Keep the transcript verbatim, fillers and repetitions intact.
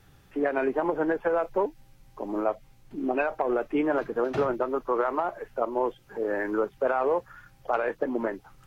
Si analizamos en ese dato, como la manera paulatina en la que se va implementando el programa, estamos en lo esperado para este momento.